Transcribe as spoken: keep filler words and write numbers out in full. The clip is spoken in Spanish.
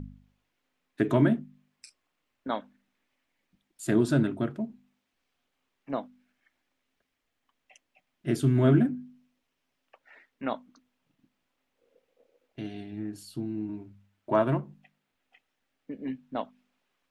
¿Se come? No. ¿Se usa en el cuerpo? No. ¿Es un mueble? No. ¿Es un cuadro? No.